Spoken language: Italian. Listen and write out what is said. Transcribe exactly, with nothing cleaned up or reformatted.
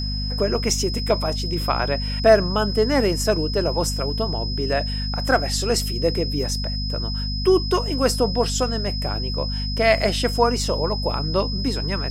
quello che siete capaci di fare per mantenere in salute la vostra automobile attraverso le sfide che vi aspettano. Tutto in questo borsone meccanico che esce fuori solo quando bisogna mettere